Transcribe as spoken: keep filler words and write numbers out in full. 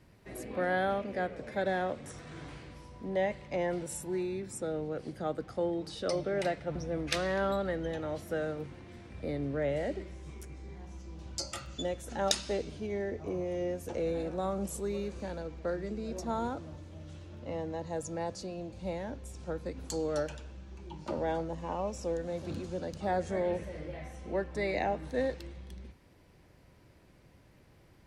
It's brown, got the cutout neck and the sleeve, so what we call the cold shoulder. That comes in brown and then also in red. Next outfit here is a long sleeve kind of burgundy top, and that has matching pants, perfect for around the house or maybe even a casual workday outfit.